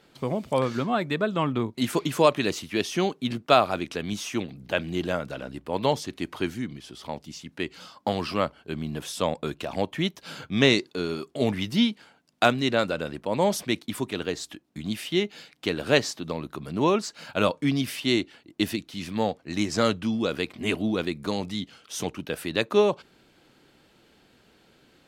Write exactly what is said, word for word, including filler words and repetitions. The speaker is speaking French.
probablement avec des balles dans le dos. Il faut, il faut rappeler la situation. Il part avec la mission d'amener l'Inde à l'indépendance. C'était prévu, mais ce sera anticipé en juin mille neuf cent quarante-huit. Mais euh, on lui dit... amener l'Inde à l'indépendance, mais il faut qu'elle reste unifiée, qu'elle reste dans le Commonwealth. Alors, unifiée, effectivement, les hindous avec Nehru, avec Gandhi, sont tout à fait d'accord.